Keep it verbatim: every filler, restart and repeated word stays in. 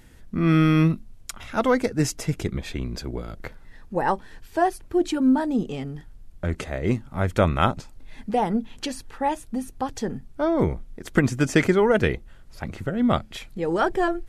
Hmm, how do I get this ticket machine to work? Well, first put your money in. OK, I've done that. Then just press this button. Oh, it's printed the ticket already. Thank you very much. You're welcome.